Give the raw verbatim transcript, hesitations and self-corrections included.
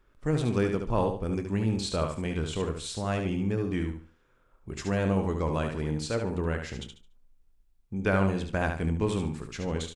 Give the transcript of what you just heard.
Presently the pulp and the green stuff made a sort of slimy mildew, which ran over Golightly in several directions, down his back and bosom for choice.